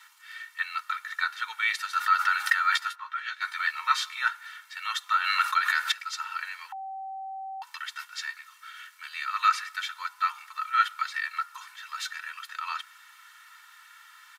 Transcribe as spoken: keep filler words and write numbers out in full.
Ennakko, eli käytössä joku viisitoista taitaa nyt käydä, jos tuo tyhjäkäyntiveinä laskija, se nostaa ennakko, eli sieltä saadaan enemmän moottorista, että se ei niinku mene liian alas. Ja sitten jos se koittaa humpata ylöspäin se ennakko, niin se laskee reilusti alas.